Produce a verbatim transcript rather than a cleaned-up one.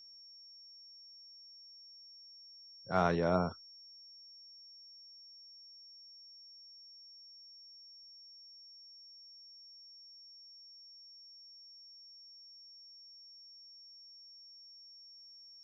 Ah, ya.